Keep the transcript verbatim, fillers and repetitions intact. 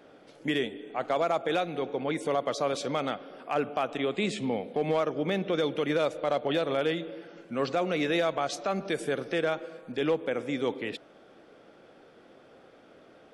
Mire, acabar apelando, como hizo la pasada semana, al patriotismo como argumento de autoridad para apoyar la ley, nos da una idea bastante certera de lo perdido que es.